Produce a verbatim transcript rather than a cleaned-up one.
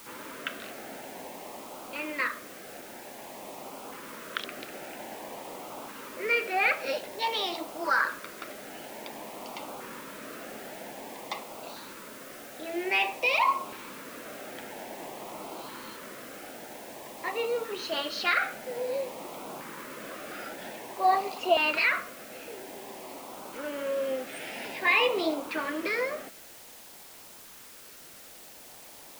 എണ്ണ എന്നിട്ട് ഇങ്ങനെ എടുക്കുക. എന്നിട്ട് അതിനു ശേഷം കുറച്ച് നേരം ഫൈവ് മിനിറ്റ് കൊണ്ട്